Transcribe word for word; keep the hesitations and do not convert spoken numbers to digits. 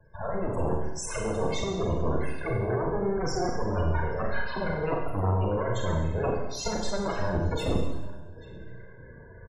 다음으로 사고적 신분으로 그 모든 것을 공감하여 하나님의 명령과 정의를 실천하는 중